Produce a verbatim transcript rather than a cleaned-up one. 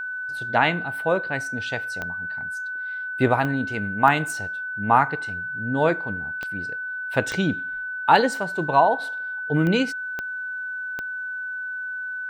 zu deinem erfolgreichsten Geschäftsjahr machen kannst. Wir behandeln die Themen Mindset, Marketing, Neukundenakquise, Vertrieb, alles, was du brauchst, um im nächsten